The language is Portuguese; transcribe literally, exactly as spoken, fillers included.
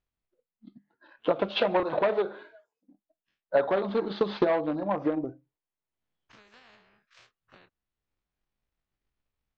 Já está te chamando, é quase, é quase um serviço social, não é nem uma venda.